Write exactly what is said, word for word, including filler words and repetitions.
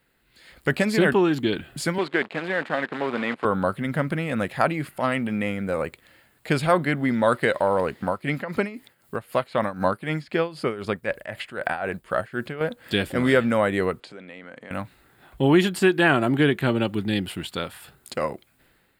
But Kenzie Simple are, is good. Simple is good. Kenzie are trying to come up with a name for our marketing company. And like, how do you find a name that like, because how good we market our like marketing company reflects on our marketing skills. So there's like that extra added pressure to it. Definitely. And we have no idea what to name it, you know? Well, we should sit down. I'm good at coming up with names for stuff. Dope.